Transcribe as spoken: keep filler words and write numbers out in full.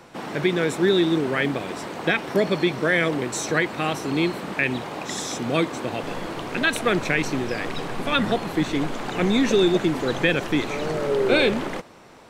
have been those really little rainbows. That proper big brown went straight past the nymph and smoked the hopper. And that's what I'm chasing today. If I'm hopper fishing, I'm usually looking for a better fish. And